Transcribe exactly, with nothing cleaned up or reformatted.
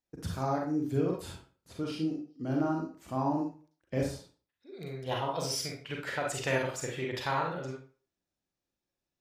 getragen wird zwischen Männern, Frauen, es? Ja, also zum Glück hat sich da ja doch sehr viel getan. Also